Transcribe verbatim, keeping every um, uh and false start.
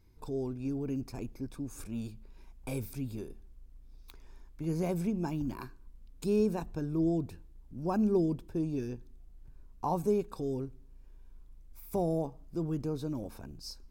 coal you were entitled to free every year. Because every miner gave up a load, one load per year, of their coal for the widows and orphans.